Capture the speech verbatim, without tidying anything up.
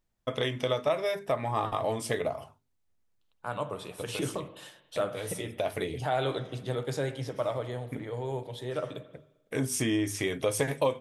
A treinta de la tarde estamos a once grados. Ah, no, pero sí es frío. Entonces sí, O sea, entonces sí está frío. ya lo, ya lo que sea de quince para abajo ya es un frío considerable. Sí, sí, entonces o